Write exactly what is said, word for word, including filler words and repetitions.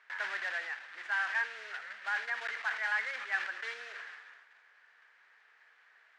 Temu jodohnya. Misalkan bannya mau dipakai lagi, yang penting